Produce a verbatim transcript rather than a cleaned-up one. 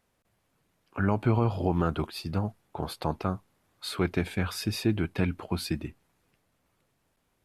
L'empereur romain d'Occident, Constantin, souhaitait faire cesser de tels procédés.